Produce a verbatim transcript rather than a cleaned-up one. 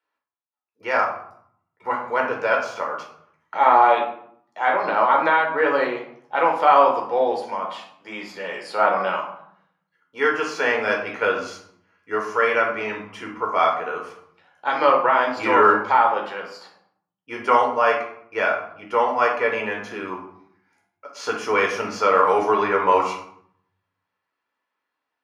Yeah. When when did that start? Uh, I don't know. I'm not really I don't follow the Bulls much these days, so I don't know. You're just saying that because you're afraid I'm being too provocative. I'm a Reinsdorf You're, apologist. You don't like, yeah, you don't like getting into situations that are overly emotional.